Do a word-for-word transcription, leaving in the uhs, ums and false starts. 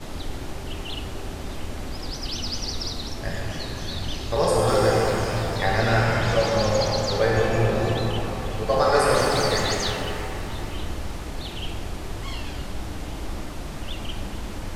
خلاص يعني انا ان شاء الله قريب، وطبعا لازم اشوفك يعني.